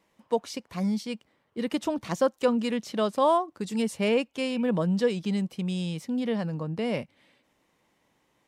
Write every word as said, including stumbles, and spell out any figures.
복식, 단식 이렇게 총 다섯 경기를 치러서 그중에 세 게임을 먼저 이기는 팀이 승리를 하는 건데